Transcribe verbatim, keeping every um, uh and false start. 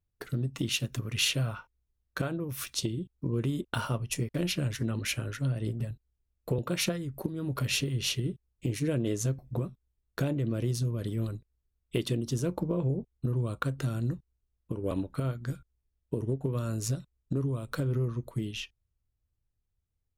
kiromita ishatu buri shaaha kandi obufuki buri aha bucweka nshanju na mushanju aharingana. Kwonka shaaha ikumi omu kasheeshe enjura neeza kugwa kandi emare izooba ryona. Ekyo nikiza kubaho n'orwakataano, orwamukaaga, orw'okubanza n'orwakabiri oru rurikwija.